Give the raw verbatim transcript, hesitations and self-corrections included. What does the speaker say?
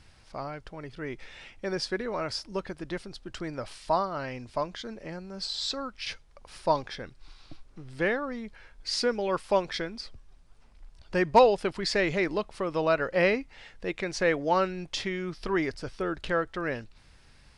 five twenty-three. In this video, I want to look at the difference between the find function and the search function. Very similar functions. They both, if we say, hey, look for the letter A, they can say one, two, three. It's the third character in.